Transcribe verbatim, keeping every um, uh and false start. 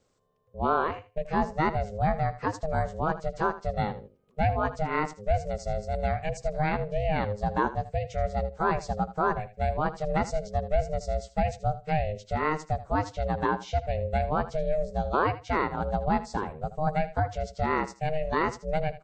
Why? Because that is where their customers want to talk to them. They want to ask businesses in their Instagram D Ms about the features and price of a product. They want to message the business's Facebook page to ask a question about shipping. They want to use the live chat on the website before they purchase to ask any last-minute